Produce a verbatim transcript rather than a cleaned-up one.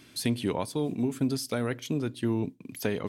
think you also move in this direction, that you say,